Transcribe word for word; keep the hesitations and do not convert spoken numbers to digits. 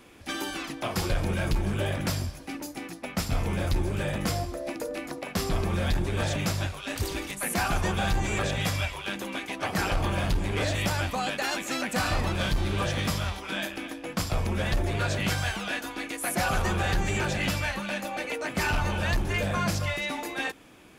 هولا هولا هولا هولا هولا هولا عندي ماشي هولا تمكيت على هولا ماشي هولا تمكيت على هولا ماشي هولا dancing time هولا ماشي هولا هولا ماشي هولا تمكيت على هولا ماشي هولا تمكيت على هولا ماشي